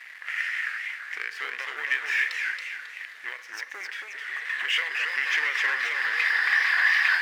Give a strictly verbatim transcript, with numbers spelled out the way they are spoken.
То есть он доходит двадцать секунд. Мешалка включилась в работу.